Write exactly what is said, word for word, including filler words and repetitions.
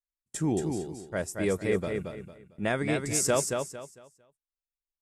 Tools. Press the OK button. Navigate to self.